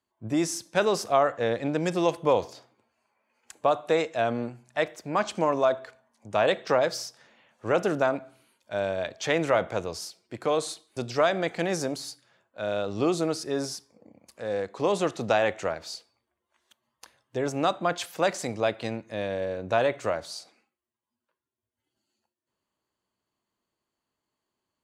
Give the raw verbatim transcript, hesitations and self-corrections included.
These pedals are uh, in the middle of both, but they um, act much more like direct drives rather than uh, chain drive pedals, because the drive mechanism's uh, looseness is uh, closer to direct drives. There's not much flexing like in uh, direct drives.